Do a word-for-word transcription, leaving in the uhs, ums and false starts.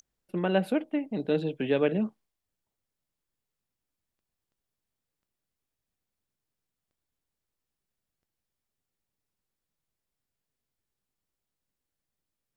mala suerte, entonces pues ya valió.